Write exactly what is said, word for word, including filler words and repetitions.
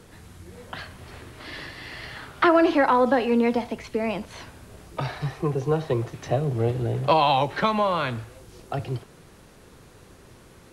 I want to hear all about your near-death experience. There's nothing to tell, really. Oh, come on. I can...